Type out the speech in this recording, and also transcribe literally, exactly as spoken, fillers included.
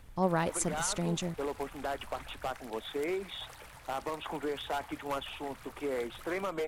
All right, said the stranger. Pela oportunidade de participar com vocês. Ah, vamos conversar aqui de um assunto que é extremamente